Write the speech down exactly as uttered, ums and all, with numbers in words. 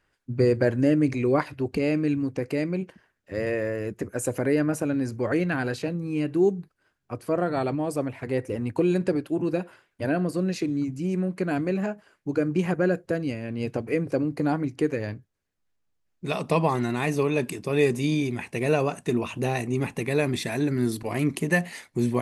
ببرنامج لوحده كامل متكامل. آه، تبقى سفرية مثلا اسبوعين علشان يدوب اتفرج على معظم الحاجات، لان كل اللي انت بتقوله ده يعني انا ما اظنش ان دي ممكن اعملها وجنبيها بلد تانية. يعني طب امتى ممكن اعمل كده يعني؟ لا طبعا، انا عايز اقول لك ايطاليا دي محتاجه لها وقت لوحدها، دي محتاجه لها مش اقل من اسبوعين كده.